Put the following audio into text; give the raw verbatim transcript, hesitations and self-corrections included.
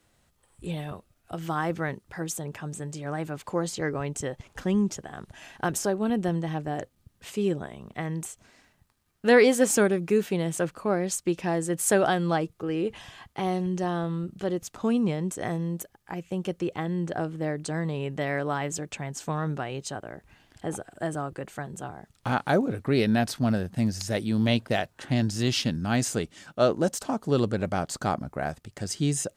you know, a vibrant person comes into your life, of course you're going to cling to them. Um, so I wanted them to have that feeling. And there is a sort of goofiness, of course, because it's so unlikely, and um, but it's poignant, and I think at the end of their journey, their lives are transformed by each other, as as all good friends are. I, I would agree, and that's one of the things is that you make that transition nicely. Uh, let's talk a little bit about Scott McGrath, because he's